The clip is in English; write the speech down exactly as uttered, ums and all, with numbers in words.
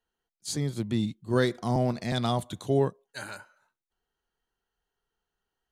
Seems to be great on and off the court. Uh-huh.